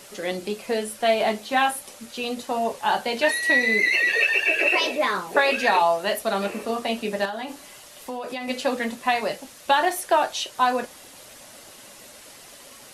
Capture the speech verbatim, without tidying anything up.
because they are just gentle, uh, they're just too fragile. Fragile, that's what I'm looking for, thank you, my darling, for younger children to play with. Butterscotch, I would